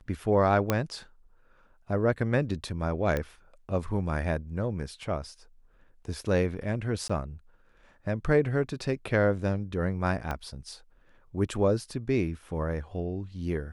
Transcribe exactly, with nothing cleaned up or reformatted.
Before I went, I recommended to my wife, of whom I had no mistrust, the slave and her son, and prayed her to take care of them during my absence, which was to be for a whole year.